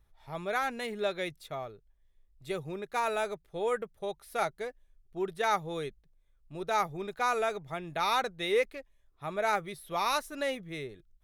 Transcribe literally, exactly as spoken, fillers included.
हमरा नहि लगैत छल जे हुनका लग फोर्ड फोकसक पुर्जा होयत मुदा हुनका लग भण्डार देखि हमरा विश्वास नहि भेल।